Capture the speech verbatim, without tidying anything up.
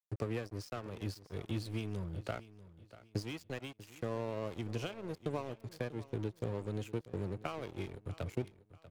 пов'язані саме із, із війною. Так? Звісна річ, що і в державі не існувало тих сервісів до цього, вони швидко виникали і там швидко